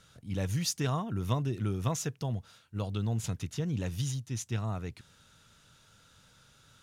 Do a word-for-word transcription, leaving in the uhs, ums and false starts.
Il a vu ce terrain le vingt, le vingt septembre lors de Nantes-Saint-Étienne. Il a visité ce terrain avec